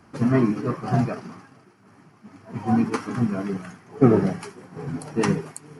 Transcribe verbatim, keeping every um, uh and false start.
前面有一个合成表嘛，就是那个合成表里面。对对对。对。